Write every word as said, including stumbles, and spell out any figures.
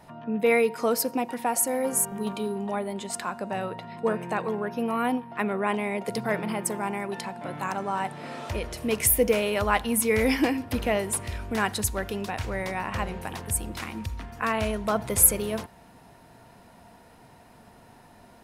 I'm very close with my professors. We do more than just talk about work that we're working on. I'm a runner, the department head's a runner, we talk about that a lot. It makes the day a lot easier because we're not just working, but we're uh, having fun at the same time. I love the city of